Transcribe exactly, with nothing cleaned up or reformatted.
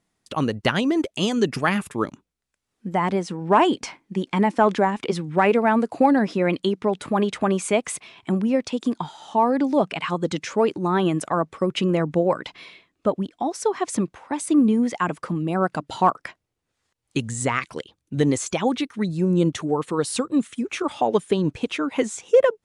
on the diamond and the draft room. That is right. The N F L draft is right around the corner here in April twenty twenty-six, and we are taking a hard look at how the Detroit Lions are approaching their board. But we also have some pressing news out of Comerica Park. Exactly. The nostalgic reunion tour for a certain future Hall of Fame pitcher has hit a